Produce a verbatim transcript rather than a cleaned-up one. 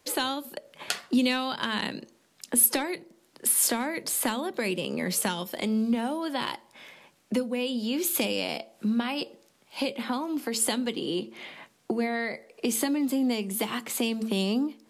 Yourself, you know, um, start start celebrating yourself and know that the way you say it might hit home for somebody where is someone saying the exact same thing